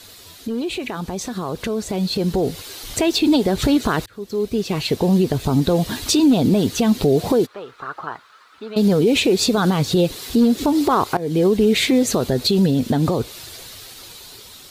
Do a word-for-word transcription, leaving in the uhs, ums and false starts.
纽约市长白思豪周三宣布，灾区内的非法出租地下室公寓的房东今年内将不会被罚款，因为纽约市希望那些因风暴而流离失所的居民能够